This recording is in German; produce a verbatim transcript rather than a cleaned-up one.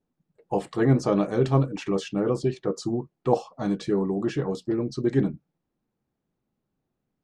Auf Drängen seiner Eltern entschloss Schneider sich dazu, doch eine theologische Ausbildung zu beginnen.